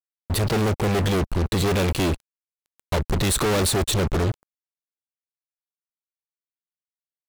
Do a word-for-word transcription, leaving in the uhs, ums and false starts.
బాధ్యతల్లో కొన్నిటిని పూర్తి చేయడానికి అప్పు తీసుకోవాల్సి వచ్చినప్పుడు